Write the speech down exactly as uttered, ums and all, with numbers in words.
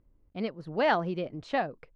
and it was well he didn't choke.